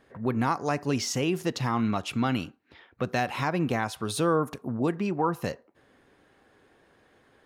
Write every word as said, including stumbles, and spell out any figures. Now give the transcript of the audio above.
would not likely save the town much money, but that having gas reserved would be worth it.